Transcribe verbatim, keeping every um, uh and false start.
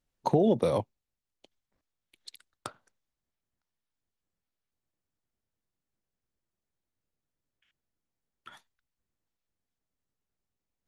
Cool though.